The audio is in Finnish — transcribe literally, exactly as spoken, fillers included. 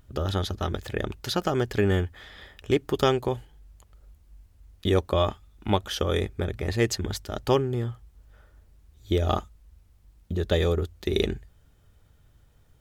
tasan sata metriä, mutta satametrinen lipputanko, joka maksoi melkein seitsemänsataa tonnia ja jota jouduttiin